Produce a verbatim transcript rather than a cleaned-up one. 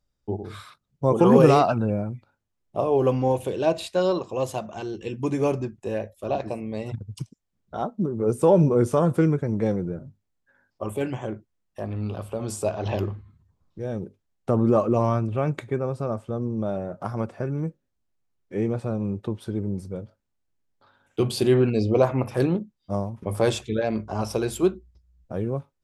و- هو واللي كله هو ايه، بالعقل يعني. اه ولما وافق لها تشتغل خلاص هبقى ال- البودي جارد بتاعك، فلا كان ما ايه. يا عم بس هو الصراحة الفيلم كان جامد يعني. هو الفيلم حلو، يعني من الافلام السقا الحلوه. جامد. طب لو لو هنرانك كده مثلا افلام آه، احمد حلمي، ايه مثلا توب ثلاثة بالنسبة لك؟ توب ثلاثة بالنسبه لي احمد حلمي، اه. ما فيهاش كلام، عسل اسود، ايوه.